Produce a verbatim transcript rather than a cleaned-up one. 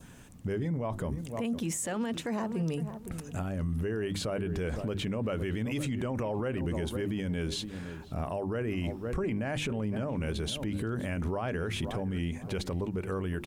Vivian, welcome. Thank you so much for having me. I am very excited to let you know about Vivian, if you don't already, because Vivian is uh, already pretty nationally known as a speaker and writer. She told me just a little bit earlier